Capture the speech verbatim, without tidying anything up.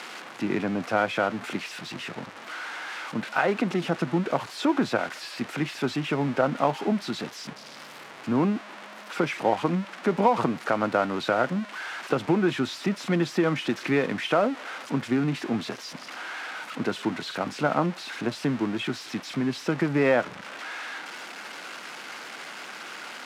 die Elementarschadenpflichtversicherung. Und eigentlich hat der Bund auch zugesagt, die Pflichtversicherung dann auch umzusetzen. Nun, versprochen, gebrochen, kann man da nur sagen. Das Bundesjustizministerium steht quer im Stall und will nicht umsetzen. Und das Bundeskanzleramt lässt den Bundesjustizminister gewähren.